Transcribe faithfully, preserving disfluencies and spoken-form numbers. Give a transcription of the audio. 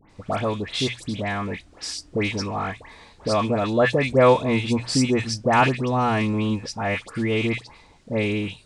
If I hold the shift key down, it stays in line. So I'm going to let that go, and as you can see, this dotted line means I have created a